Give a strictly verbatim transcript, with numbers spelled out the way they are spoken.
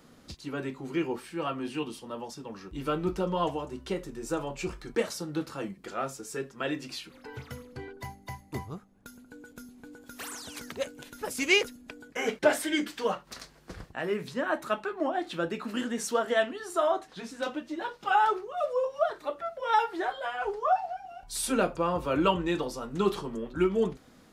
qu'il va découvrir au fur et à mesure de son avancée dans le jeu. Il va notamment avoir des quêtes et des aventures que personne d'autre a eu grâce à cette malédiction. Oh. Eh, pas si vite! Eh, pas si vite, toi! Allez, viens, attrape-moi, tu vas découvrir des soirées amusantes. Je suis un petit lapin, wouh, wouh, wouh, attrape-moi, viens là, wouh, wouh. Ce lapin va l'emmener dans un autre monde, le monde